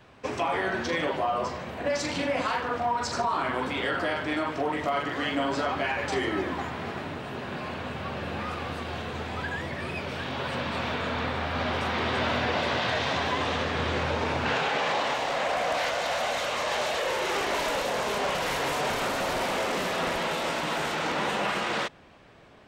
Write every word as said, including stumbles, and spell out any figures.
Fired the JATO bottles and execute a high-performance climb with the aircraft in a forty-five degree nose-up attitude.